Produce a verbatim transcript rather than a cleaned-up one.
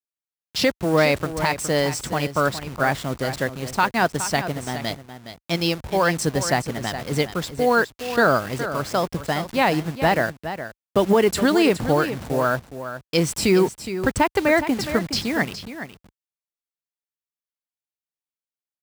Chip Roy from Texas, twenty-first Congressional District. He was talking about the Second Amendment and the importance of the Second Amendment. Is it for sport? Sure. Is it for self-defense? Yeah, even better. But what it's really important for is to protect Americans from tyranny.